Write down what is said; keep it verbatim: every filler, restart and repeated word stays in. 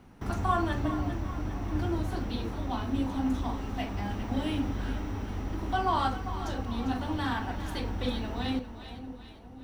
ก็ตอนนั้นมันมันก็รู้สึกดีเพราะว่ามีคนขอแต่งงานเลยเว้ยกูก็รอจุดนี้มาตั้งนานแบบสิบปีนะเว้ย